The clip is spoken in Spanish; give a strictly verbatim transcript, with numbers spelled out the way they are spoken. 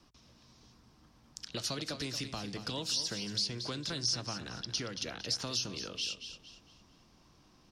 La fábrica principal de Gulfstream se encuentra en Savannah, Georgia, Estados Unidos.